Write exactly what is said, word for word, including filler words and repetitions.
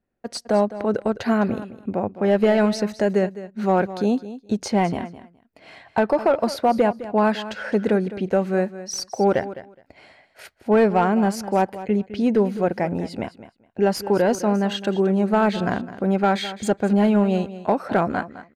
to pod oczami, bo pojawiają się wtedy worki i cienie. Alkohol osłabia płaszcz hydrolipidowy skóry. Wpływa na skład lipidów w organizmie. Dla skóry są one szczególnie ważne, ponieważ zapewniają jej ochronę